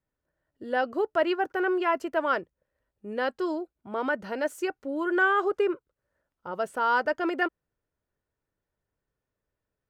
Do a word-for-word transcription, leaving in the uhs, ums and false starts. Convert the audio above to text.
लघुपरिवर्तनं याचितवान्, न तु मम धनस्य पूर्णाहुतिम्। अवसादकमिदम्।